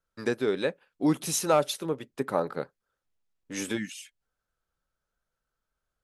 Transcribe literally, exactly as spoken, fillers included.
de de öyle. Ultisini açtı mı bitti kanka. Yüzde yüz.